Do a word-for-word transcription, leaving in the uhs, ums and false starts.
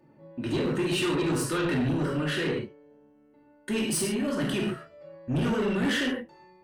Где бы ты еще увидел столько милых мышей? Ты серьезно, Кип? Милые мыши?